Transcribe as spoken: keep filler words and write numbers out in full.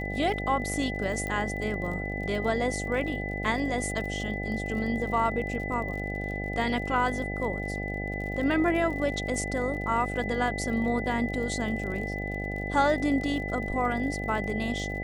Yet obsequious as they were, they were less ready and less efficient instruments of arbitrary power than a class of courts, the memory of which is still, after the lapse of more than two centuries, held in deep abhorrence by the nation.